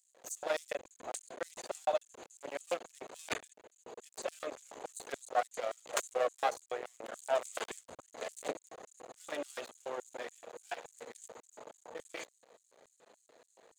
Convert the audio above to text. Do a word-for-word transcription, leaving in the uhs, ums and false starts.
insulated, very solid. When you're opening wood, it sounds, of course, feels like a, a door possibly on your automobile, for example. Really nice doors made in the factory. If you